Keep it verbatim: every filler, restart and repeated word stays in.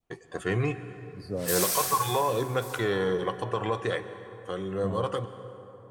انت فاهمني؟ آه، لا بالظبط. قدر الله ابنك، آه، لا قدر الله تعب، اه. فمراتك